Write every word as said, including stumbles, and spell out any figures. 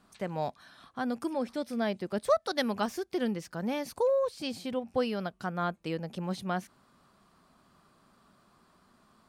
してもあの雲一つないというか、ちょっとでもガスってるんですかね。少し白っぽいようなかなっていうような気もします。